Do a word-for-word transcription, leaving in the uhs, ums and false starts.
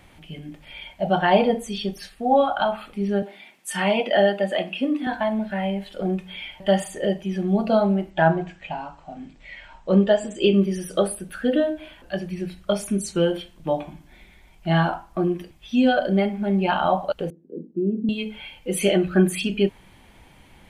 Kind. Er bereitet sich jetzt vor auf diese Zeit, äh, dass ein Kind heranreift und dass äh, diese Mutter mit, damit klarkommt. Und das ist eben dieses erste Drittel, also diese ersten zwölf Wochen. Ja, und hier nennt man ja auch, das Baby ist ja im Prinzip jetzt